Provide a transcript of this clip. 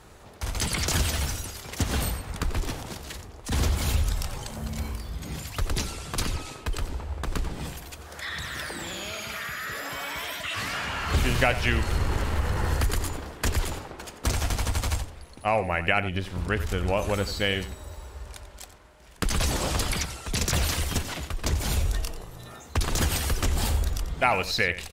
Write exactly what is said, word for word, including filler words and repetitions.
He's got juke. Oh my god, he just rifted. What what a save. That was sick.